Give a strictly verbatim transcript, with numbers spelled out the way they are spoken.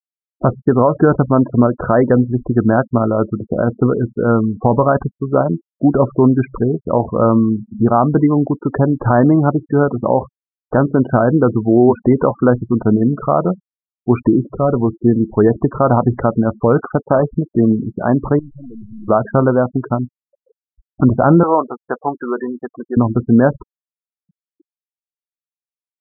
Was ich jetzt rausgehört habe, waren schon mal drei ganz wichtige Merkmale. Also das erste ist, ähm, vorbereitet zu sein, gut auf so ein Gespräch, auch ähm, die Rahmenbedingungen gut zu kennen. Timing, habe ich gehört, ist auch ganz entscheidend. Also wo steht auch vielleicht das Unternehmen gerade? Wo stehe ich gerade? Wo stehen die Projekte gerade? Habe ich gerade einen Erfolg verzeichnet, den ich einbringen kann, den ich in die Waagschale werfen kann? Und das andere, und das ist der Punkt, über den ich jetzt mit dir noch ein bisschen mehr